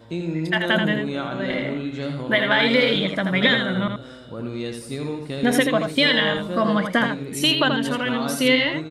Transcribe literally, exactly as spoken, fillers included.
Están de- de- del baile y están bailando, ¿no? No se cuestiona cómo está. Sí, cuando yo renuncié.